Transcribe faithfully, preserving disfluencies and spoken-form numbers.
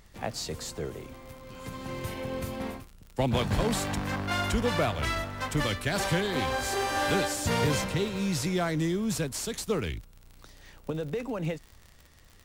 at six thirty. From the coast to the valley to the Cascades, this is K E Z I News at six thirty. When the big one hits...